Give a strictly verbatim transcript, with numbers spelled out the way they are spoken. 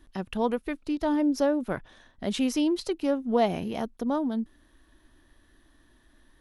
I've told her fifty times over, and she seems to give way at the moment."